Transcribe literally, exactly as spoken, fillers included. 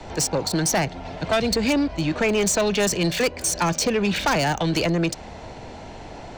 the spokesman said. According to him, the Ukrainian soldiers inflict artillery fire on the enemy